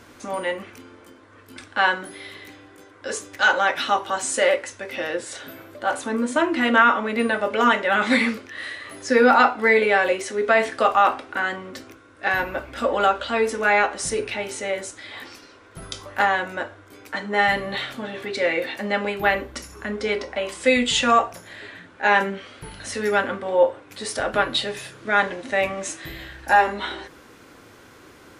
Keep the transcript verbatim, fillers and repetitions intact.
this morning um, at like half past six because that's when the sun came out and we didn't have a blind in our room. So we were up really early, so we both got up and um, put all our clothes away out the suitcases. Um, and then, what did we do? And then we went and did a food shop. Um, so we went and bought just a bunch of random things. Um,